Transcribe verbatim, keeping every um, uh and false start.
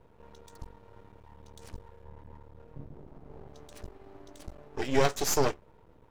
You have to select